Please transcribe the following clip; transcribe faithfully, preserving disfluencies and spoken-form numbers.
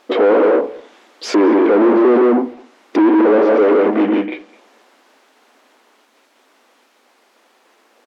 Tor, C. Pelleforum, D. Palast der Republik.